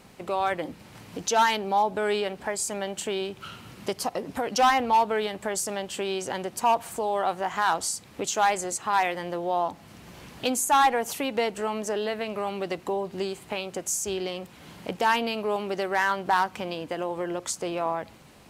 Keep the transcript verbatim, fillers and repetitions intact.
the garden, the giant mulberry and persimmon tree, the per giant mulberry and persimmon trees, and the top floor of the house, which rises higher than the wall. Inside are three bedrooms, a living room with a gold leaf painted ceiling, a dining room with a round balcony that overlooks the yard.